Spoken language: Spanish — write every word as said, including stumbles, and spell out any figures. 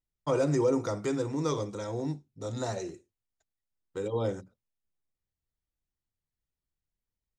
Hablando igual un campeón del mundo contra un don nadie. Pero bueno,